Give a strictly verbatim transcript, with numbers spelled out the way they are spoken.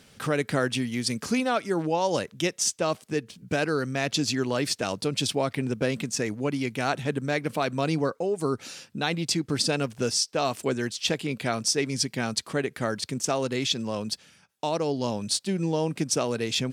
credit cards you're using. Clean out your wallet. Get stuff that better and matches your lifestyle. Don't just walk into the bank and say, what do you got? Head to Magnify Money, where over ninety-two percent of the stuff, whether it's checking accounts, savings accounts, credit cards, consolidation loans, auto loan, student loan consolidation,